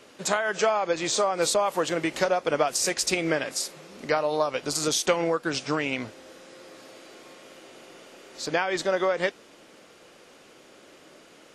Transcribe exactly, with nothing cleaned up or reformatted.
The entire job, as you saw in the software, is going to be cut up in about sixteen minutes. You got to love it. This is a stoneworker's dream. So now he's going to go ahead and hit